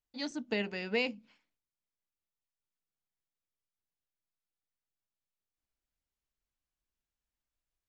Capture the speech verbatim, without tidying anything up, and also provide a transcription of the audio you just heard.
Yo super bebé.